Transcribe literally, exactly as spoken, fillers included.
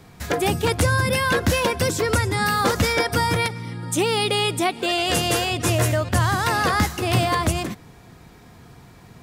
देखे चोरों के दुश्मन आओ दिल पर झेड़े झटे जेड़ो का